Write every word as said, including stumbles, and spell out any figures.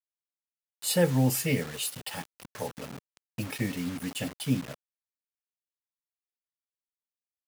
Several theorists attacked the problem, including Vicentino.